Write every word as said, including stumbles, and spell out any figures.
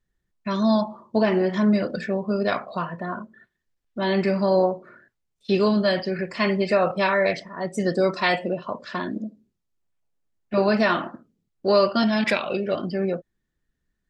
然后我感觉他们有的时候会有点儿夸大，完了之后提供的就是看那些照片儿啊啥的，记得都是拍的特别好看的。就我想，我更想找一种就是有